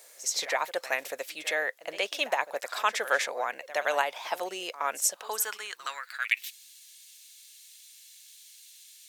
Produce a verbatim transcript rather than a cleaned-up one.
is to draft a plan for the future, and they came back with a controversial one that relied heavily on supposedly lower carbon.